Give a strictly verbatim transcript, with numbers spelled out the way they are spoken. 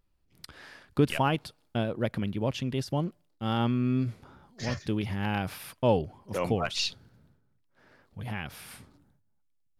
Good yep. fight. Uh, recommend you watching this one. Um, what do we have? Oh, of so course. Much. We have